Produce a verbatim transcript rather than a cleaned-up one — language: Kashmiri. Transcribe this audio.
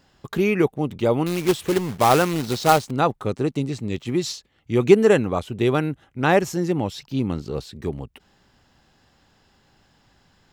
ٲخری لیوٗکھمُت گٮ۪وُن، یُس فِلم بالم زٕ ساس نوَ خٲطرٕ تہنٛدِس نیٚچوِس یوگیندرن واسودیون نائر سٕنٛزِ موسیٖقی منٛز ٲس گیوٚمُت۔